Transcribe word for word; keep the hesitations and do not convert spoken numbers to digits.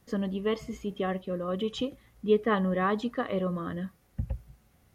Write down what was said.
sono diversi siti archeologici di età nuragica e romana.